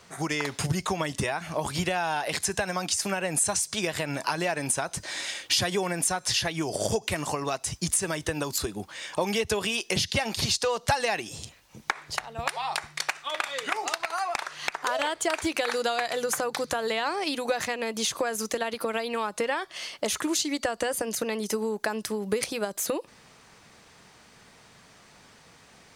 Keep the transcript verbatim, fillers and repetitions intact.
Gure publiko maitea, hor gira ertzetan emankizunaren zazpigarren alearen zat, saio honentzat, saio joken jol bat hitze maiten dautzuegu. Ongi etorri Eskian Kristo taldeari! Txalo! Arratiatik heldu zauku taldea, hirugarren diskoa ez dutelarik oraino atera, esklusibitatez entzunen ditugu kantu berri batzu.